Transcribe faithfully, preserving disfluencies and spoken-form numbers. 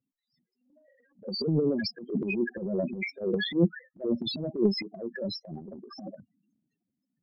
El seu nom està protegit de la restauració de la façana principal que està arrebossada.